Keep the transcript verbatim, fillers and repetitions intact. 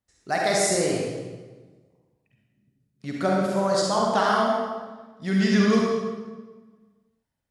Like I say, you come from a small town, you need to look